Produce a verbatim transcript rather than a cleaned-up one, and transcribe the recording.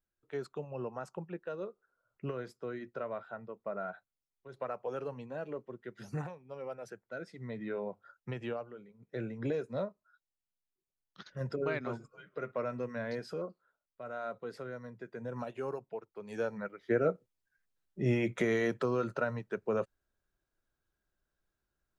que es como lo más complicado, lo estoy trabajando para, pues para poder dominarlo, porque pues no, no me van a aceptar si medio, medio hablo el, el inglés, ¿no? Entonces, bueno, pues estoy preparándome a eso para, pues obviamente, tener mayor oportunidad, me refiero, y que todo el trámite pueda.